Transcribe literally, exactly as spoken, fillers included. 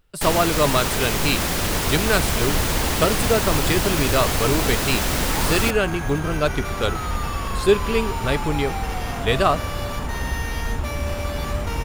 సవాలుగా మార్చడానికి జిమ్నాస్టులు తరచుగా తమ చేతుల మీద బరువు పెట్టి శరీరాన్ని గుండ్రంగా తిప్పుతారు, సిర్క్లింగ్ నైపుణ్యం లేదా